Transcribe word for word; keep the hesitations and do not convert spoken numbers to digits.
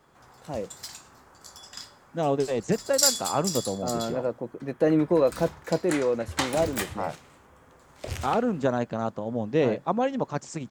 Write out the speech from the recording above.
はい。なので、ね、絶対なんかあるんだと思うんですよ。あ、なんかこう絶対に向こうが勝てるような仕組みがあるんですね。はい、あるんじゃないかなと思うんで、はい、あまりにも勝ちすぎ